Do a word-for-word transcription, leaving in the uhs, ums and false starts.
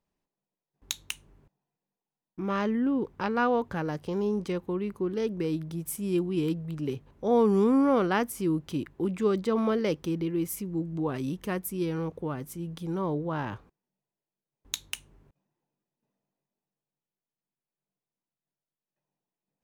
Màálù aláwọ̀ kàlàkíní ń jẹ koríko lẹ́gbẹ̀ẹ́ igi tí ewé ẹ̀ gbilẹ̀. Oòrùn ń ràn láti òkè, ojú ọjọ́ mọ́lẹ̀ kedere sí gbogbo àyíká tí ẹranko àti igi náà wà.